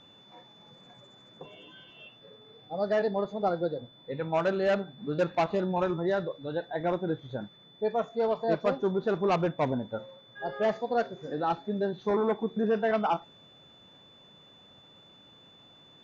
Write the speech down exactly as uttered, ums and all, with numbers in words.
আমার গাড়ি মডেল সম্বন্ধে আরেকবার জানেন। এটা মডেল ইয়ার দুই হাজার পাঁচ এর মডেল ভাইয়া, দুই হাজার এগারো তে রেজিস্ট্রেশন। পেপারস কি অবস্থায় আছে? পেপার চব্বিশ এর ফুল আপডেট পাবেন এটা। আর প্রাইস কত রাখতেছে? এটা আজকে ষোলো লক্ষ ত্রিশ হাজার টাকা।